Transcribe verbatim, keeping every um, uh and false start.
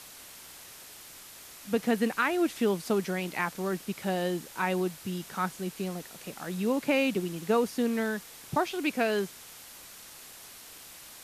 Because then I would feel so drained afterwards because I would be constantly feeling like, okay, are you okay? Do we need to go sooner? Partially because